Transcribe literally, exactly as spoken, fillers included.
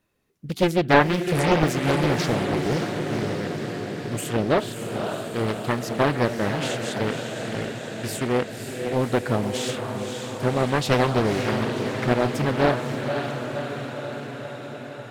Bir kez de derneğin tüzüğü hazırlanıyor şu anda bu. E, bu sıralar. E, kendisi Belgrad'daymış. İşte e, bir süre orada kalmış. Tamamen şeyden dolayı. Yani karantinada